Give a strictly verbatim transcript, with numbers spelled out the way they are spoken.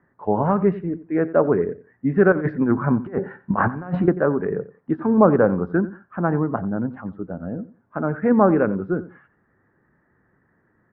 거하시겠다고 그래요. 이스라엘 백성들과 함께 만나시겠다고 그래요. 이 성막이라는 것은 하나님을 만나는 장소잖아요. 하나님 회막이라는 것은